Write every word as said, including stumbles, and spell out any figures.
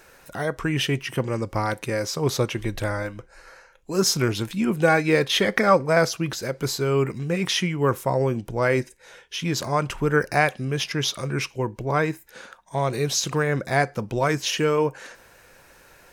I appreciate you coming on the podcast. It was such a good time. Listeners, if you have not yet, check out last week's episode. Make sure you are following Blythe. She is on Twitter at mistress underscore Blythe, on Instagram at The Blythe Show.